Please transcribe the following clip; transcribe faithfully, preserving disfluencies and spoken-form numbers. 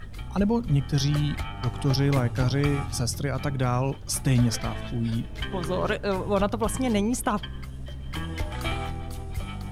A nebo někteří doktoři, lékaři, sestry a tak dál stejně stávkují? Pozor, ona to vlastně není stávka.